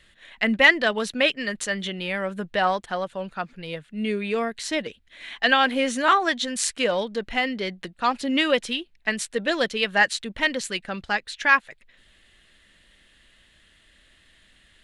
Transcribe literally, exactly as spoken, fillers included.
and Benda was maintenance engineer of the Bell Telephone Company of New York City, and on his knowledge and skill depended the continuity and stability of that stupendously complex traffic.